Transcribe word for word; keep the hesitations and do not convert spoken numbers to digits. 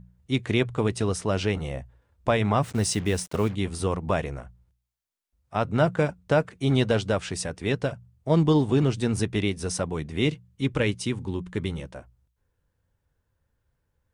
и крепкого телосложения, поймав на себе строгий взор барина. Однако, так и не дождавшись ответа, он был вынужден запереть за собой дверь и пройти вглубь кабинета.